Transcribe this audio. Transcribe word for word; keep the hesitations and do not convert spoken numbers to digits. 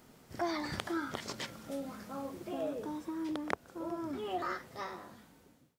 Kakak. Kakak sama. Kakak.